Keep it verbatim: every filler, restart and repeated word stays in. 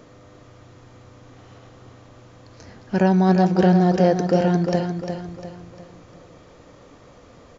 романов гранаты от гаранта.